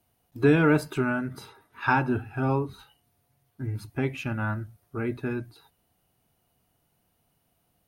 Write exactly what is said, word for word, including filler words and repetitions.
The restaurant had a health inspection and rated